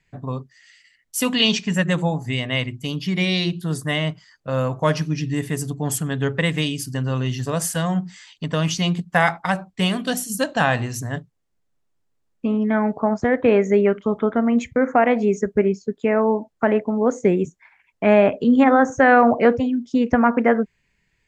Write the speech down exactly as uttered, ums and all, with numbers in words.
Se o cliente quiser devolver, né, ele tem direitos, né, uh, o Código de Defesa do Consumidor prevê isso dentro da legislação, então a gente tem que estar atento a esses detalhes, né? Sim, não, com certeza. E eu tô totalmente por fora disso, por isso que eu falei com vocês. É, em relação, eu tenho que tomar cuidado